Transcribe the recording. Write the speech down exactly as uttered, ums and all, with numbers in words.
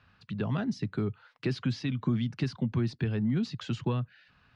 Spider-Man, c'est que qu'est-ce que c'est le Covid ? Qu'est-ce qu'on peut espérer de mieux ? C'est que ce soit